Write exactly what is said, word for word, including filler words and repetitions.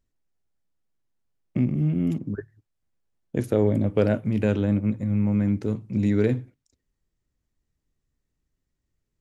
Mm, bueno, está buena para mirarla en un, en un momento libre.